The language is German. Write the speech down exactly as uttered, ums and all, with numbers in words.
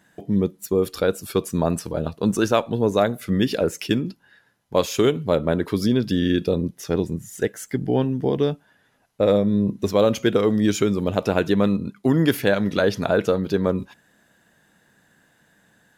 mit zwölf, dreizehn, vierzehn Mann zu Weihnachten. Und ich sag, muss mal sagen, für mich als Kind war es schön, weil meine Cousine, die dann zweitausendsechs geboren wurde, ähm, das war dann später irgendwie schön so. Man hatte halt jemanden ungefähr im gleichen Alter, mit dem man